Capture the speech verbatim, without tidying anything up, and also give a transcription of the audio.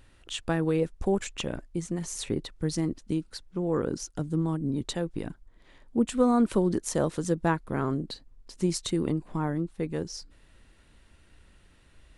which by way of portraiture is necessary to present the explorers of the modern utopia, which will unfold itself as a background to these two inquiring figures.